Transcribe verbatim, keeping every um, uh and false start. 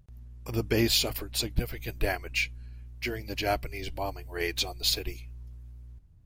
The base suffered significant damage during the Japanese bombing raids on the city.